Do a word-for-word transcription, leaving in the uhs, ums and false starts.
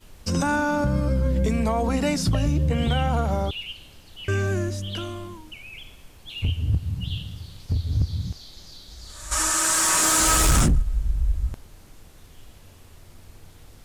Love, you know it ain't sweet enough.